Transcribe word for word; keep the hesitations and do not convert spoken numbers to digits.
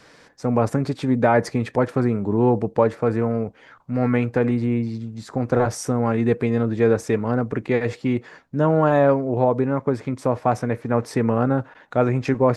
São bastante atividades que a gente pode fazer em grupo, pode fazer um, um momento ali de, de descontração ali, dependendo do dia da semana, porque acho que não é o hobby, não é uma coisa que a gente só faça, né, final de semana. Caso a gente goste